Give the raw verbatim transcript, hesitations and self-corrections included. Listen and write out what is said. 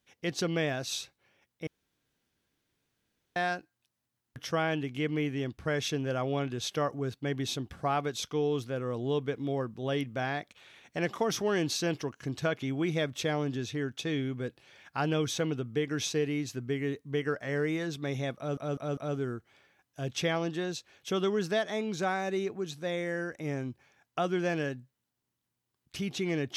it's a mess. And that trying to give me the impression that I wanted to start with maybe some private schools that are a little bit more laid back. And of course, we're in central Kentucky. We have challenges here too, but I know some of the bigger cities, the bigger bigger areas may have other, other uh, challenges. So there was that anxiety. It was there. And other than a teaching in a